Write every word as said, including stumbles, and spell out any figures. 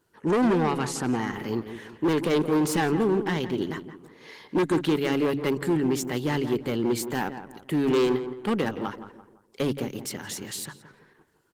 Lumoavassa määrin, melkein kuin Saint-Loun äidillä. Nykykirjailijoiden kylmistä jäljitelmistä tyyliin todella, eikä itse asiassa.